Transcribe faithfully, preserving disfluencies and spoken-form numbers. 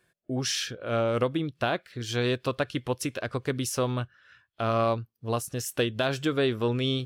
už uh, robím tak, že je to taký pocit, ako keby som uh, vlastne z tej dažďovej vlny